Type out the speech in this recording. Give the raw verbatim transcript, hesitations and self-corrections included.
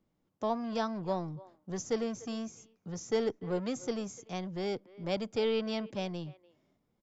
Tom Yam Goong, vermicelli and Mediterranean Penne.